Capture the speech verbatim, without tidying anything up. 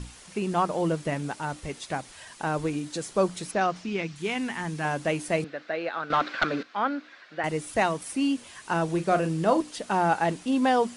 Not all of them are pitched up. Uh, we just spoke to Cell C again, and uh, they saying that they are not coming on. That is Cell C. Uh, we got a note, uh, an email